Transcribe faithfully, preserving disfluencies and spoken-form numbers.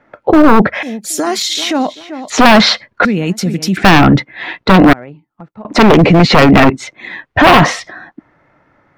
org slash shop slash creativity found. Don't worry, I've popped a link in the show notes. Plus,